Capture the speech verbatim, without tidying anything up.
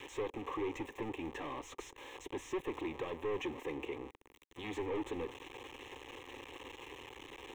certain creative thinking tasks, specifically divergent thinking, using alternate